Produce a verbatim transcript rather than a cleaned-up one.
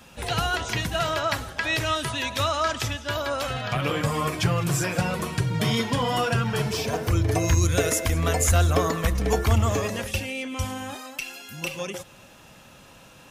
الوی هار جان زغم بیمارم امشب گل دور است که من سلامت بکنم.